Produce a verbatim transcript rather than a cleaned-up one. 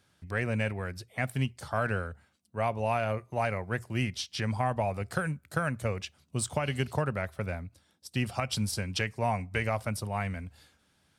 Braylon Edwards, Anthony Carter, Rob Lido, Rick Leach, Jim Harbaugh, the current current coach, was quite a good quarterback for them. Steve Hutchinson, Jake Long, big offensive lineman.